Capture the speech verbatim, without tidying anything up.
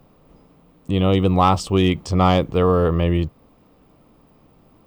you know, even last week, tonight, there were maybe